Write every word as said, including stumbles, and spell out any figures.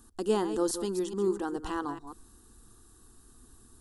Again, those fingers moved on the panel.